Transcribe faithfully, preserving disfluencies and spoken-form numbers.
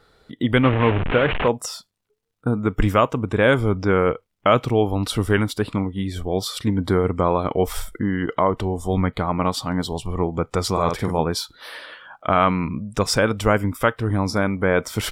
Ik ben ervan overtuigd dat de private bedrijven de uitrol van surveillance technologie, zoals slimme deurbellen of uw auto vol met camera's hangen, zoals bijvoorbeeld bij Tesla het geval is, um, dat zij de driving factor gaan zijn bij het